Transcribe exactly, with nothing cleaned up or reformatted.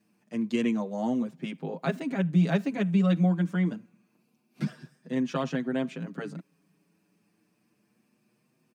and getting along with people, I think I'd be I think I'd be like Morgan Freeman in Shawshank Redemption in prison.